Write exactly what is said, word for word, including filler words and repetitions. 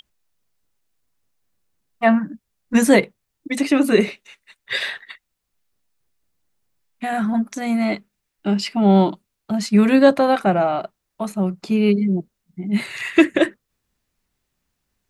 いや、むずい。めちゃくちゃむずい。いや、本当にね。あ、しかも、私夜型だから、朝起きれるのね。